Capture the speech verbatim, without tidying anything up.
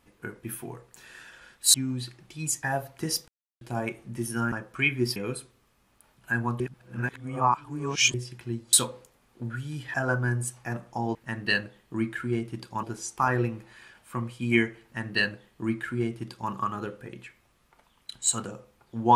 before. So use these have this that I designed in my previous videos. I want to we are basically so we elements and all and then recreate it on the styling from here and then recreate it on another page. So the